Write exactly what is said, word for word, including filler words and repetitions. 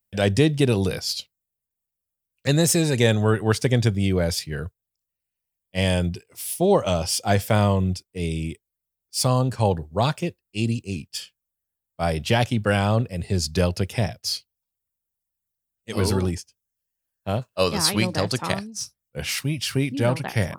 I did get a list. And this is, again, we're we're sticking to the U S here. And for us, I found a song called Rocket eighty-eight by Jackie Brown and his Delta Cats. It was oh. released. Huh? Oh, the yeah, sweet Delta Cats. The sweet, sweet you Delta Cats.